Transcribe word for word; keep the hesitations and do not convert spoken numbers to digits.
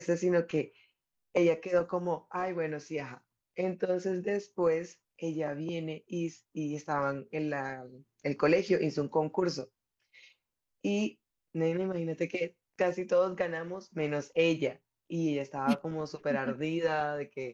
sino que ella quedó como, ay, bueno, sí, ajá. Entonces después ella viene y, y estaban en la, el colegio, hizo un concurso. Y, nena, imagínate que casi todos ganamos menos ella. Y ella estaba como súper ardida de que